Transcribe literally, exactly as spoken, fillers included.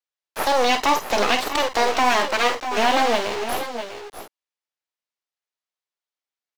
Son nietos del exdirector de la ópera de Leonard Maltin.